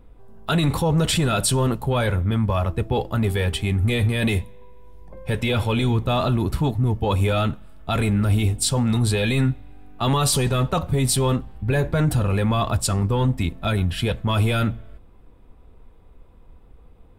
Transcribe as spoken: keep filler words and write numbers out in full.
anin khom na thina chuan choir member te po ani ve thin nge nge ni hetia Hollywood a alu thuk nu po hian arin na hi chom nung zelin ama soidan tak phei chuan Black Panther lema achang don ti arin riat ma hian